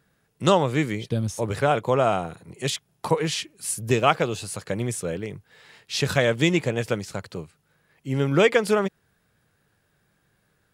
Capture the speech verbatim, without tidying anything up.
נועם אביבי, או בכלל, כל ה... יש, יש סדרה כזו של שחקנים ישראלים, שחייבים להיכנס למשחק טוב. אם הם לא ייכנסו למשחק...